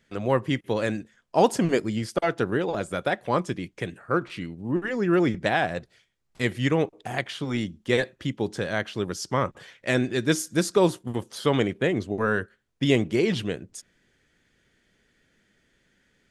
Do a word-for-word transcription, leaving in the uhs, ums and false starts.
the more people, and ultimately you start to realize that that quantity can hurt you really, really bad if you don't actually get people to actually respond. And this this goes with so many things where the engagement